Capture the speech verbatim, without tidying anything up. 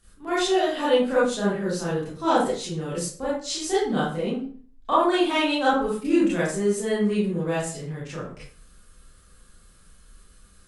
Marcia had encroached on her side of the closet, she noticed, but she said nothing, only hanging up a few dresses and leaving the rest in her trunk.